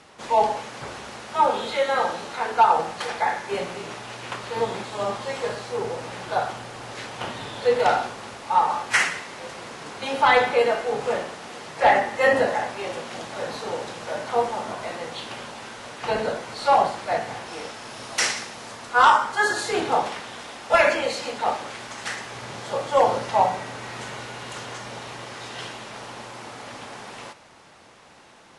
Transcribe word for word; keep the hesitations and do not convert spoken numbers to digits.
风。那我们现在我们看到我们是改变力，所以我们说这个是我们的这个啊 D phi k 的部分，在跟着改变的部分是我们的 total 的 energy， 跟着 source 在改变。好，这是系统外界系统所做的风。